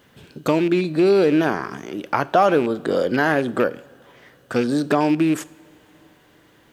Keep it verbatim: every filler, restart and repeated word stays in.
Gonna be good now. I thought it was good. Now it's great. Because it's gonna be